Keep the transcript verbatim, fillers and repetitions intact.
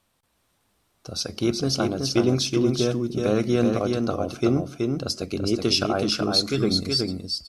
Das Ergebnis einer Zwillingsstudie in Belgien deutet darauf hin, dass der genetische Einfluss gering ist.